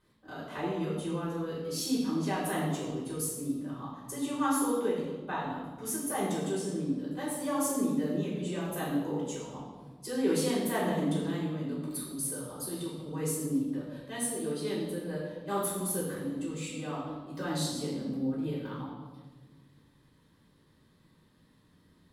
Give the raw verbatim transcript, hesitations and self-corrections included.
呃，台语有句话说“戏棚下站久了就是你的”哈，这句话说对了一半了，不是站久就是你的，但是要是你的，你也必须要站得够久哈。就是有些人站得很久，他永远都不出色哈，所以就不会是你的。但是有些人真的要出色，可能就需要一段时间的磨练啦哈。